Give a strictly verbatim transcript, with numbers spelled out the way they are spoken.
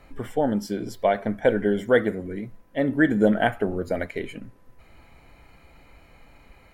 performances by competitors regularly and greeted them afterwards on occasion.